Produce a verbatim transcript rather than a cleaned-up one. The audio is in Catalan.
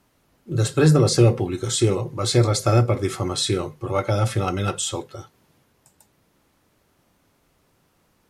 Després de la seva publicació, va ser arrestada per difamació, però va quedar finalment absolta.